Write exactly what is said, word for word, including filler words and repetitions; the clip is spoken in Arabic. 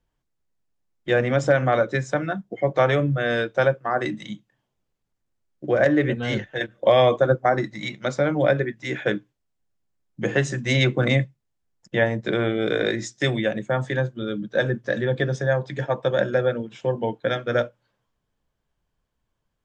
يعني مثلا معلقتين سمنة وحط عليهم ثلاث معالق دقيق، وقلب الدقيق تمام. حلو، اه ثلاث معالق دقيق مثلا، وقلب الدقيق حلو، بحيث الدقيق يكون ايه، يعني ت- آه، يستوي يعني، فاهم؟ في ناس ب- بتقلب تقليبه كده سريعه وتيجي حاطه بقى اللبن والشوربه والكلام ده، لا.